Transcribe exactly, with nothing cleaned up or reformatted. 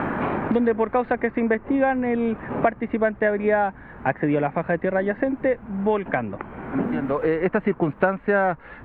donde por causas que se investigan el participante habría accedido a la faja de tierra adyacente volcando. Entiendo. Eh, esta circunstancia